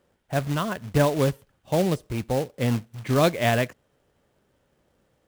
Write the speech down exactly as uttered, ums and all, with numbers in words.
have not dealt with homeless people and drug addicts